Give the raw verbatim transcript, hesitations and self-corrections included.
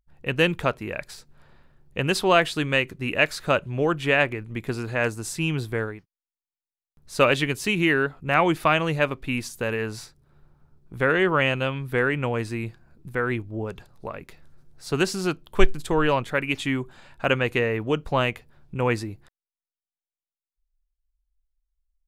and then cut the X. And this will actually make the X cut more jagged because it has the seams varied. So as you can see here, now we finally have a piece that is very random, very noisy, very wood-like. So this is a quick tutorial on trying to get you how to make a wood plank noisy.